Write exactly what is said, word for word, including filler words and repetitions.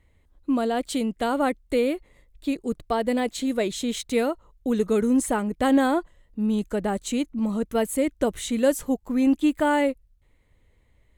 मला चिंता वाटते की उत्पादनाची वैशिष्ट्यं उलगडून सांगताना मी कदाचित महत्त्वाचे तपशीलच हुकवीन की काय.